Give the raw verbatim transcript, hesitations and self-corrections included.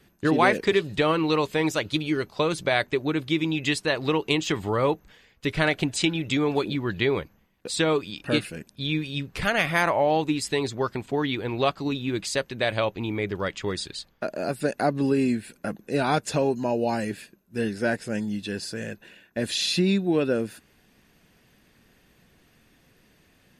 Your she wife did. could have done little things like give you your clothes back that would have given you just that little inch of rope to kind of continue doing what you were doing. So Perfect. It, you you kind of had all these things working for you, and luckily you accepted that help and you made the right choices. I I, th- I believe uh, you know, I told my wife the exact thing you just said. If she would have